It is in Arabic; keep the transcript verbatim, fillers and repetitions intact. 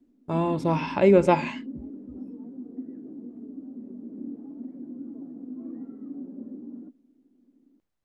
اه صح، ايوه صح.